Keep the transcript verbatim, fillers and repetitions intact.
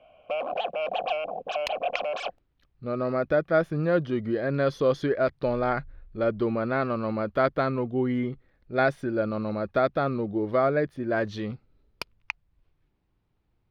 Nɔnɔmetata si nye dzogoe ene sɔsɔe etɔ̃ la le dome na nɔnɔmetata nogo ɣi la si le nɔnɔmetata nogo violet la dzi.